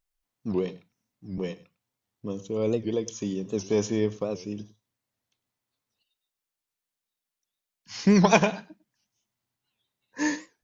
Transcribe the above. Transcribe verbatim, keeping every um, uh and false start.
Bueno, bueno. Más te vale que la siguiente esté así de fácil.